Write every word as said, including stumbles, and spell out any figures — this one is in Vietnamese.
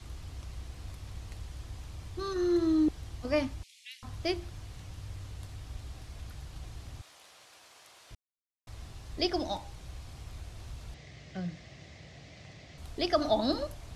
Ok, tiếp. Lý Công Uẩn. Ừ. Lý Công Uẩn